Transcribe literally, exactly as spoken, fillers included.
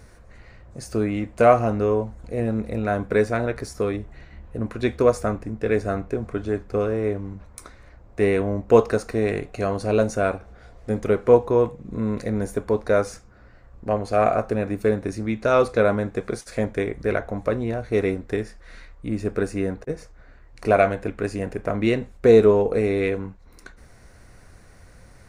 Estoy trabajando en, en la empresa en la que estoy en un proyecto bastante interesante, un proyecto de, de un podcast que, que vamos a lanzar dentro de poco. En este podcast vamos a, a tener diferentes invitados, claramente pues gente de la compañía, gerentes y vicepresidentes, claramente el presidente también, pero eh,